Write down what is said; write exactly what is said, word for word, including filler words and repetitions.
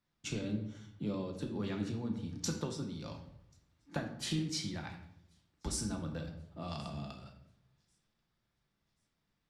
权有这个伪阳性问题，这都是理由，但听起来不是那么的呃